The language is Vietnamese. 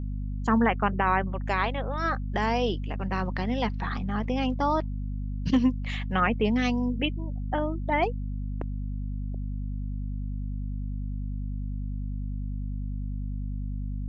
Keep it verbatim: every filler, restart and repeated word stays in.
Xong lại còn đòi một cái nữa. Đây, lại còn đòi một cái nữa là phải nói tiếng Anh tốt. Nói tiếng Anh biết. Ừ, đấy.